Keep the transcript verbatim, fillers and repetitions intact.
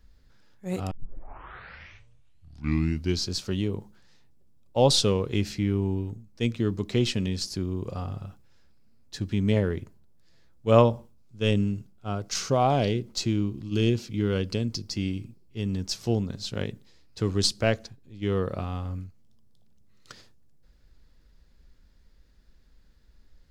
Right. Uh, really, this is for you. Also, if you think your vocation is to uh, to be married, well, then uh, try to live your identity in its fullness, right? To respect your um,